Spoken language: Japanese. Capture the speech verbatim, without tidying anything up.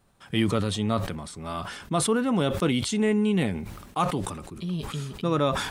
いう形になってますが、まあ、それでもやっぱりいちねんにねん後から来ると。だから